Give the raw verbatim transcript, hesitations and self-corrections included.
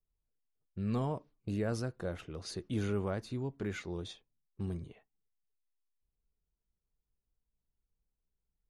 Но я закашлялся, и жевать его пришлось мне.